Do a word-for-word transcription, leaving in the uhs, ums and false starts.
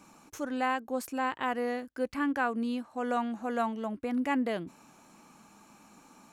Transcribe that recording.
फुरला गस्ला आरो गोथां गावनि हलं हलं लंपेन्ट गानदों।